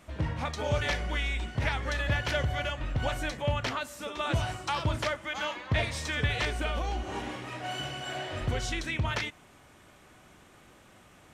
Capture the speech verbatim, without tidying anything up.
I bought it weed, got rid of that dirt for them. Wasn't born hustlers, I was birthing them. H to the ism, but she's in my